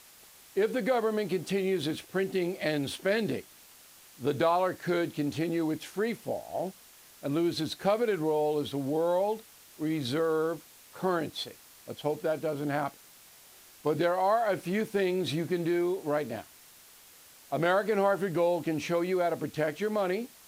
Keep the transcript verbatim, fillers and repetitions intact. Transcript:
If the government continues its printing and spending, the dollar could continue its free fall and lose its coveted role as the world reserve currency. Let's hope that doesn't happen. But there are a few things you can do right now. American Hartford Gold can show you how to protect your money